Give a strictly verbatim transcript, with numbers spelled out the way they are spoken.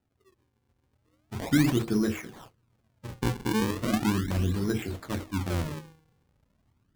The food was delicious. The food had a delicious crusty bone.